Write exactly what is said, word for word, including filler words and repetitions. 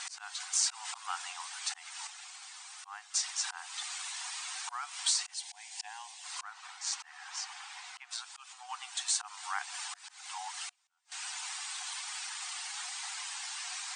certain silver money on the table, finds his hat, gropes his way down the broken stairs, gives a good morning to some rat-pricked doorkeeper,